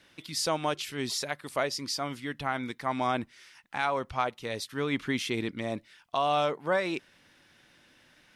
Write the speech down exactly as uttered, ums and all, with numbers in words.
Thank you so much for sacrificing some of your time to come on our podcast. Really appreciate it, man. Uh, Ray.